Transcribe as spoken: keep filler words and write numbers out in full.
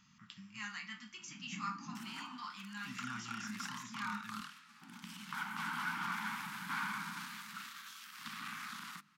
Okay. Yeah, like the, the things they teach you are completely not in line with the syllabus. Yeah.